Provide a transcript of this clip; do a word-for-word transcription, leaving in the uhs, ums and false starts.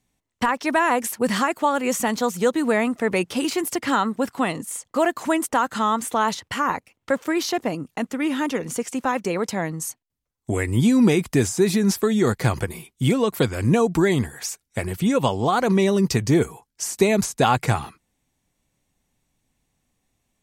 Pack your bags with high-quality essentials you'll be wearing for vacations to come with Quince. Go to quince.com slash pack for free shipping and three sixty-five day returns. When you make decisions for your company, you look for the no-brainers. And if you have a lot of mailing to do, Stamps dot com